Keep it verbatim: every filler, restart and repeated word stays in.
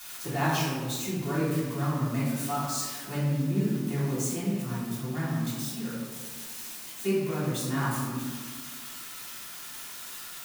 The bachelor was too brave to groan or make a fuss when he knew there was anybody around to hear. Big Brother's mouth